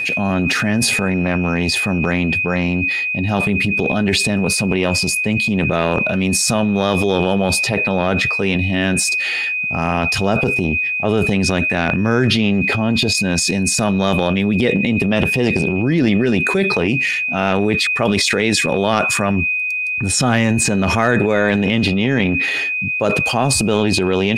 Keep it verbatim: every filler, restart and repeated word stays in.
on transferring memories from brain to brain and helping people understand what somebody else is thinking about. I mean, some level of almost technologically enhanced uh, telepathy, other things like that, merging consciousness in some level. I mean, we get into metaphysics really, really quickly, uh, which probably strays a lot from the science and the hardware and the engineering, but the possibilities are really interesting.